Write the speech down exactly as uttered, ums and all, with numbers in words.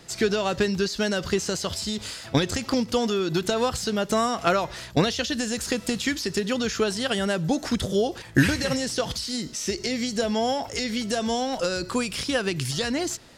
Disque d'or à peine deux semaines après sa sortie. On est très content de, de t'avoir ce matin. Alors, on a cherché des extraits de tes tubes, c'était dur de choisir, il y en a beaucoup trop. Le dernier sorti, c'est évidemment, évidemment, euh, coécrit avec Vianney.